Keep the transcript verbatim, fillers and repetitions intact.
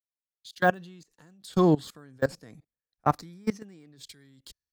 strategies and tools for investing. After years in the industry,